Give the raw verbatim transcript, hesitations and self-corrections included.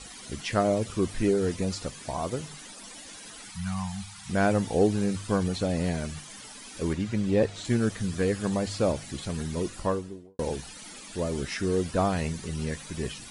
A child to appear against a father? No, madam, old and infirm as I am, I would even yet sooner convey her myself to some remote part of the world, though I were sure of dying in the expedition.